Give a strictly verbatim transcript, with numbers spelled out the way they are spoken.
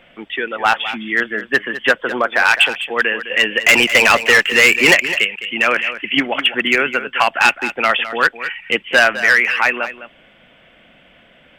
to in the last few years is this is just as much an action sport as, as anything out there today in X Games. You know, if, if you watch videos of the top athletes in our sport, it's uh, very high level